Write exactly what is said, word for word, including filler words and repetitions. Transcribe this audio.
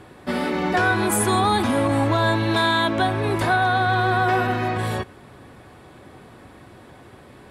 当所有万马奔腾。